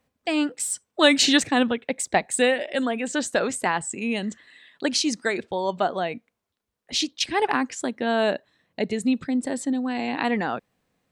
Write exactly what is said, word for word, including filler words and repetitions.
thanks. Like, she just kind of like expects it, and like it's just so sassy, and like she's grateful, but like she, she kind of acts like a a Disney princess in a way. I don't know.